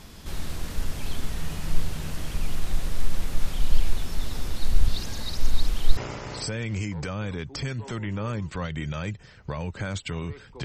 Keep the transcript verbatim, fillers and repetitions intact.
Saying he died at ten thirty-nine Friday night, Raul Castro